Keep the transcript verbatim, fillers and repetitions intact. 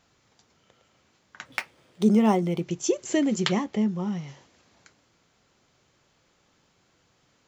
Генеральная репетиция на девятое мая.